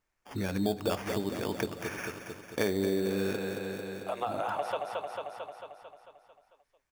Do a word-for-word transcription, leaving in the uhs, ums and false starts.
يعني مبدع في صوتي او كده. آه، انا حصل